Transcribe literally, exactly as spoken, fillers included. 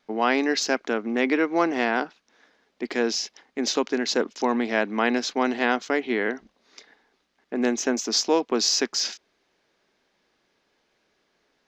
a y-intercept of negative one half, because in slope-to-intercept form we had minus one half right here. And then since the slope was six